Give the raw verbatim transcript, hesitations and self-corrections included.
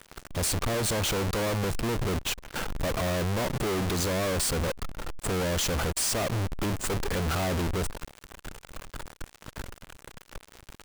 I suppose I shall dine with Luttridge, but I am not very desirous of it, for I shall have Sutton, Bedford, and Hardy with